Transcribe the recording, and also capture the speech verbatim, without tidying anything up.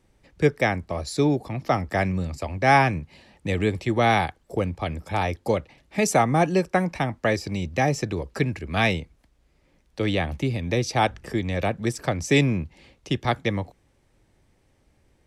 เพื่อการต่อสู้ของฝั่งการเมืองสองด้านในเรื่องที่ว่าควรผ่อนคลายกฎให้สามารถเลือกตั้งทางไปรษณีย์ได้สะดวกขึ้นหรือไม่ตัวอย่างที่เห็นได้ชัดคือในรัฐวิสคอนซินที่พรรคเดโม